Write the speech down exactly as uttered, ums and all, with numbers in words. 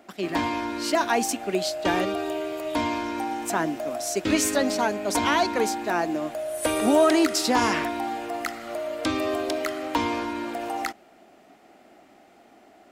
pakilala. Siya ay si Christian Santos. Si Christian Santos ay Kristiyano. Worried siya.